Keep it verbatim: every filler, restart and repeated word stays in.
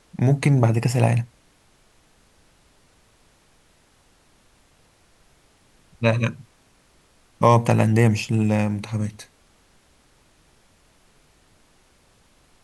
ممكن بعد كأس العالم. لا لا. اه بتاع الأندية مش المنتخبات.